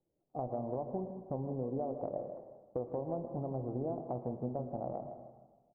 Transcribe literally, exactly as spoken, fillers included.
Els anglòfons són minoria al Quebec, però formen una majoria al conjunt del Canadà.